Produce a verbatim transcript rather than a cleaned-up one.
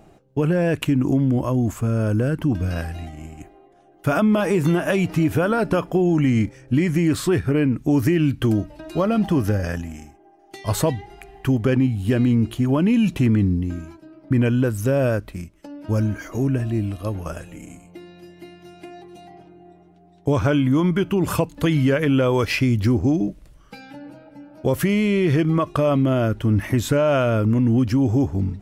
ولكن أم أوفى لا تبالي. فأما إذ نأيت فلا تقولي لذي صهر أذلت ولم تذالي. أصبت بني منك ونلت مني من اللذات والحلل الغوالي. وهل ينبت الخطي إلا وشيجه؟ وفيهم مقامات حسان وجوههم